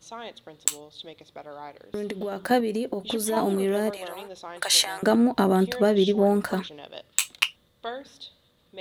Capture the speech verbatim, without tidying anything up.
Rundi gwa kabiri okuza omwirwariro kashangamu abantu babiri bonka.